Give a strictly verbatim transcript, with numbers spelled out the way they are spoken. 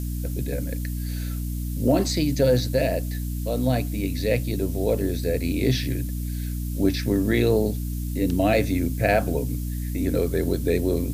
epidemic. Once he does that, unlike the executive orders that he issued, which were real, in my view, pablum, you know, they would they were